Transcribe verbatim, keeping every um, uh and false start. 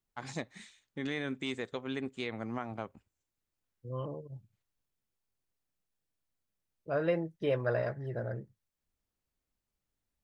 เล่นดนตรีเสร็จก็ไปเล่นเกมกันบ้างครับอ๋อแล้วเล่นเกมอะไรอ่ะพี่ตอนนั้น